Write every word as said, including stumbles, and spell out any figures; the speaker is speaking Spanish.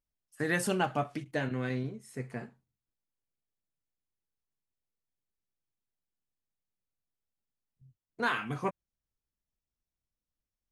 Serías una papita, ¿no? Ahí, seca. Nah, mejor.